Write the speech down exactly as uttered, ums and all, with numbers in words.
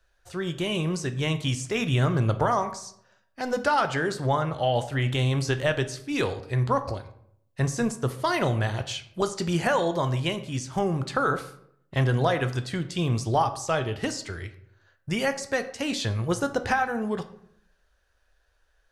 three games at Yankee Stadium in the Bronx, and the Dodgers won all three games at Ebbets Field in Brooklyn. And since the final match was to be held on the Yankees' home turf, and in light of the two teams' lopsided history, the expectation was that the pattern would